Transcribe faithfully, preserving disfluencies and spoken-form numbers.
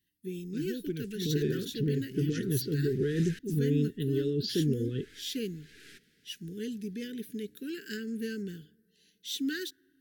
והניח אותה בשטח שבין העיר שפתה ובין מקום שמו שן. שמואל דיבר לפני כל העם ואמר, שמע